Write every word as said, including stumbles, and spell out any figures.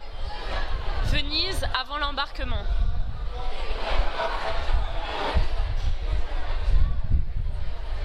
Venise avant l'embarquement.